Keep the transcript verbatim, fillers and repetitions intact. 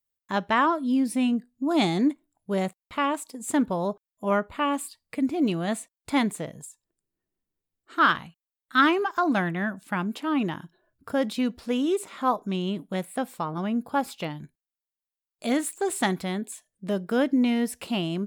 about using when with past simple or past continuous tenses. Hi, I'm a learner from China. Could you please help me with the following question? Is the sentence, "The good news came